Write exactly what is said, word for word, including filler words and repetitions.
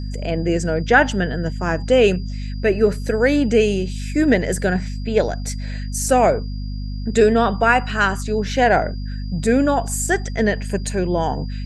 and there's no judgment in the five D, but your three D human is going to feel it. So do not bypass your shadow. Do not sit in it for too long.